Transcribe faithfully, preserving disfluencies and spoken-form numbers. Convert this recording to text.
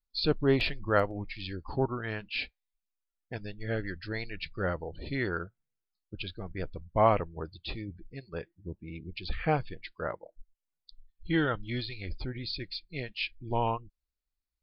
separation gravel, which is your quarter inch, and then you have your drainage gravel here, which is going to be at the bottom where the tube inlet will be, which is half inch gravel. Here I'm using a thirty-six inch long